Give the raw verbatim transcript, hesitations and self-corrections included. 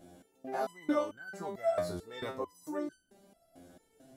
As we know, natural gas is made up of three